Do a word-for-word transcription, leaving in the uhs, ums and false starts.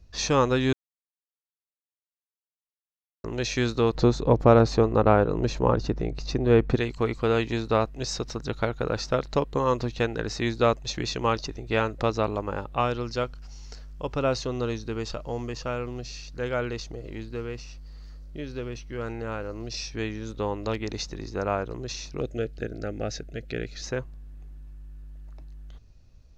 Şu anda yüzde yüzde otuz operasyonlar ayrılmış marketing için ve Precoico'da yüzde altmış satılacak arkadaşlar. Toplanan tokenler ise yüzde altmış beşi marketing yani pazarlamaya ayrılacak. Operasyonlara yüzde beş on beş ayrılmış, legalleşmeye yüzde beş, yüzde beş güvenliğe ayrılmış ve yüzde on da geliştiricilere ayrılmış. Roadmap'lerinden bahsetmek gerekirse